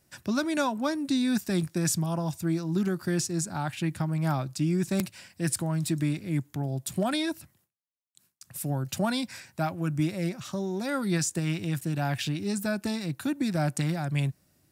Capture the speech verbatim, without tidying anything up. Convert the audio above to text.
But let me know, when do you think this Model three Ludicrous is actually coming out? Do you think it's going to be April twentieth? four twenty? That would be a hilarious day if it actually is that day. It could be that day. I mean,